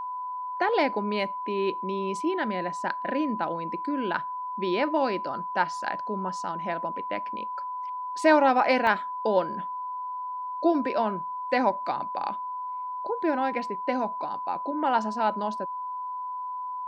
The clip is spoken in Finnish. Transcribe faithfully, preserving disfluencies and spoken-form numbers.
Tälleen kun miettii, niin siinä mielessä rintauinti kyllä vie voiton tässä, että kummassa on helpompi tekniikka. Seuraava erä on, kumpi on tehokkaampaa? Kumpi on oikeasti tehokkaampaa? Kummalla sä saat nostettua